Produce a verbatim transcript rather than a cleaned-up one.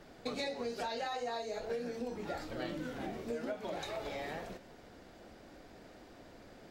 Get with Ayaya when we move it.